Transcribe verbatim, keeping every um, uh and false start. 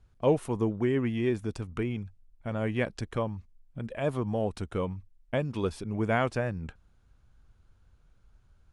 Oh, for the weary years that have been, and are yet to come, and ever more to come, endless and without end.